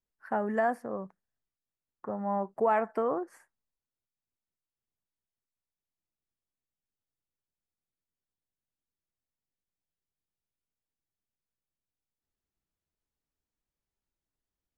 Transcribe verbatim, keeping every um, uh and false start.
Jaulas o como cuartos.